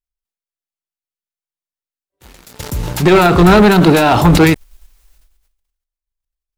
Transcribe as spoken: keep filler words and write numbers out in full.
ではこの雨なんとか本当に